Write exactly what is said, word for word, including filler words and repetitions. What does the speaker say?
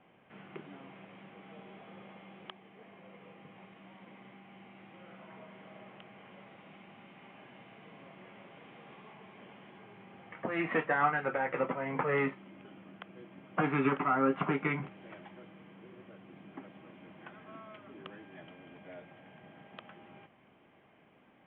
Please sit down in the back of the plane, please. This is your pilot speaking.